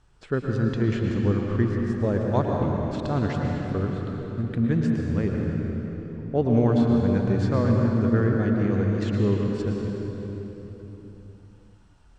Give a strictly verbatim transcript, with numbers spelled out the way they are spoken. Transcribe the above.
Its representations of what a priest's life ought to be astonished them at first, and convinced them later, all the more so in that they saw in him the very ideal that he strove to set.